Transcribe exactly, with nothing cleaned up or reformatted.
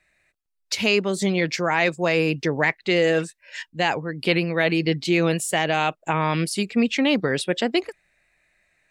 tables in your driveway directive that we're getting ready to do and set up. Um, so you can meet your neighbors, which I think